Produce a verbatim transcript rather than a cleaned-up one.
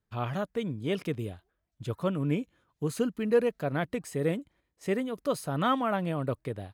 ᱦᱟᱦᱟᱲᱟᱜ ᱛᱮᱧ ᱧᱮᱞ ᱠᱮᱫᱮᱭᱟ ᱡᱚᱠᱷᱚᱱ ᱩᱱᱤ ᱩᱥᱩᱞ ᱯᱤᱸᱰᱟᱹ ᱨᱮ ᱠᱚᱨᱱᱟᱴᱤᱠ ᱥᱮᱨᱮᱧ ᱥᱮᱨᱮᱧ ᱚᱠᱛᱚ ᱥᱟᱱᱟᱢ ᱟᱲᱟᱝᱼᱮ ᱚᱰᱚᱠ ᱠᱮᱫᱟ ᱾